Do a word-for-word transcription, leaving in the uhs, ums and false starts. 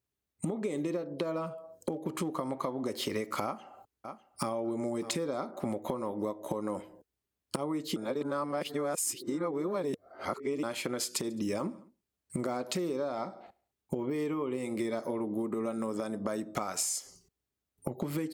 Mugendera ddala okutuuka mu kabuga Kireka, awo we muwetera ku mukono ogwa kkono. Awo ekinale n'amashanyalaze era weewale Hageri National Stadium ng'ate era obeera olengera oluguudo lwa Northern Bypass. Okuva